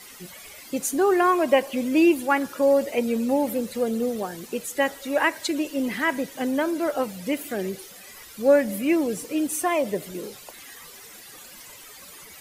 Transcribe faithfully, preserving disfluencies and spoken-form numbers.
It's no longer that you leave one code and you move into a new one. It's that you actually inhabit a number of different worldviews inside of you.